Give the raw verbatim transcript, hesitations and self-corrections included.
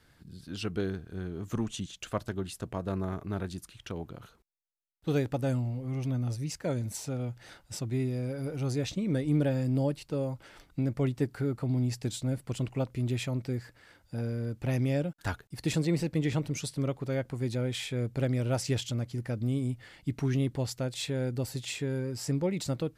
żeby wrócić czwartego listopada na, na radzieckich czołgach. Tutaj padają różne nazwiska, więc sobie je rozjaśnijmy. Imre Nagy to polityk komunistyczny, w początku lat pięćdziesiątych premier. Tak. I w tysiąc dziewięćset pięćdziesiątym szóstym roku, tak jak powiedziałeś, premier raz jeszcze na kilka dni i, i później postać dosyć symboliczna. To